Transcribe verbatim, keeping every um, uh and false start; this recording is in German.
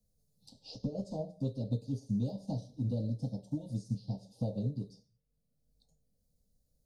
Später wird der Begriff mehrfach in der Literaturwissenschaft verwendet.